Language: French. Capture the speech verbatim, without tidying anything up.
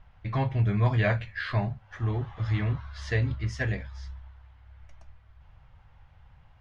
Les cantons de Mauriac, Champs, Plots, Riom, Seigne et Salers.